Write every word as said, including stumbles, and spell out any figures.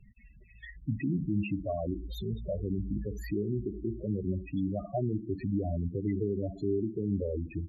I temi principali sono state le implicazioni che questa normativa ha nel quotidiano per i lavoratori coinvolti,